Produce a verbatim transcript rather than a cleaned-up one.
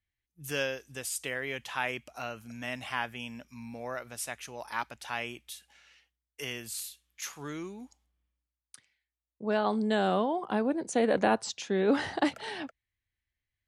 the the stereotype of men having more of a sexual appetite is true? Well, no, I wouldn't say that that's true.